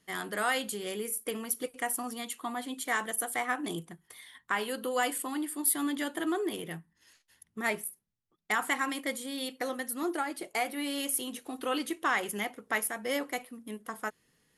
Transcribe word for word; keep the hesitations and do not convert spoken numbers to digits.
Android, eles têm uma explicaçãozinha de como a gente abre essa ferramenta. Aí o do iPhone funciona de outra maneira. Mas é uma ferramenta de, pelo menos no Android, é de, assim, de controle de pais, né? Para o pai saber o que é que o menino tá fazendo.